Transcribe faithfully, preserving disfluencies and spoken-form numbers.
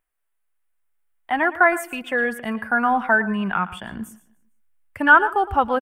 Enterprise features and kernel hardening options. Canonical Public